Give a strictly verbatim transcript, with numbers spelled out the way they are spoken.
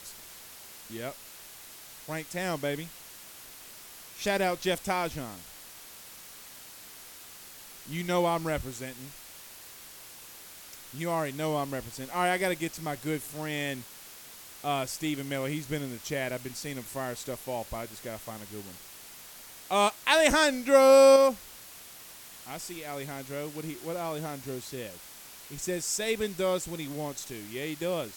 Yep. Franktown, baby. Shout out Jeff Tajon. You know I'm representing. You already know I'm representing. All right, I got to get to my good friend, uh, Stephen Miller. He's been in the chat. I've been seeing him fire stuff off, but I just got to find a good one. Uh, Alejandro. I see Alejandro. What he what Alejandro said. He says Saban does when he wants to. Yeah, he does.